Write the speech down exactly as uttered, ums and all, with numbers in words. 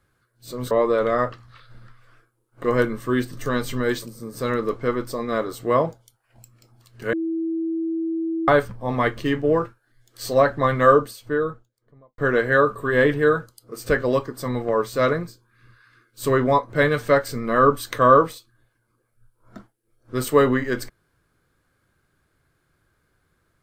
So I'm just going to call that out. Go ahead and freeze the transformations and center the pivots on that as well. Okay. On my keyboard, select my NURB sphere. Come up here to Hair, Create here. Let's take a look at some of our settings. So we want Paint Effects and NURBS curves. This way we it's